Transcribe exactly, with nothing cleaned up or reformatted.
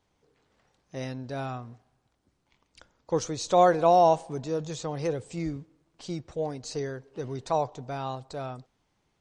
And, um, of course, we started off, but I just want to hit a few key points here that we talked about. Uh,